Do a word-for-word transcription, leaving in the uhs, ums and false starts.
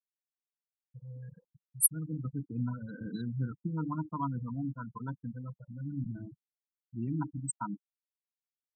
استخدم بسيط إن في هرمونات طبعا الهرمون بتاع البرولاكتين ده لو استخدمنا بيمنع حدوث حمل.